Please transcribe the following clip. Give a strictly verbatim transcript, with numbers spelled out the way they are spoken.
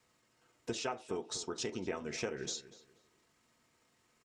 The shop folks were taking down their shutters.